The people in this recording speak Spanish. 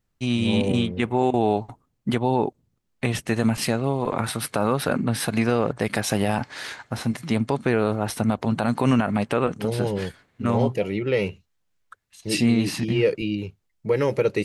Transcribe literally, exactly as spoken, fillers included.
y, y No, llevo, llevo este, demasiado asustado. O sea, no he salido de casa ya bastante tiempo, pero hasta me apuntaron con un arma y todo. Entonces, no, no, no, terrible. Y, sí, sí. y, y, y, bueno, pero te